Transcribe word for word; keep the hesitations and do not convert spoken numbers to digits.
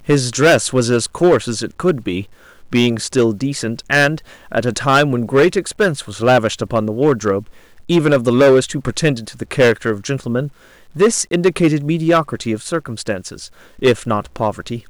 His dress was as coarse as it could be, being still decent, and, at a time when great expense was lavished upon the wardrobe, even of the lowest who pretended to the character of gentlemen, this indicated mediocrity of circumstances, if not poverty.